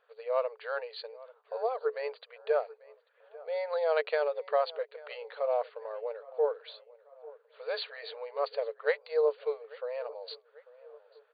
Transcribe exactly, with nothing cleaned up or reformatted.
for the autumn journeys, and a lot remains to be done, mainly on account of the prospect of being cut off from our winter quarters. For this reason, we must have a great deal of food for animals.